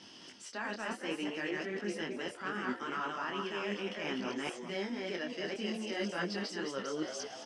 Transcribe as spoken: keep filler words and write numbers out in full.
Start by saving thirty-three percent with Prime on all body care and candles. Then get a fifteen inch bunch of tulips.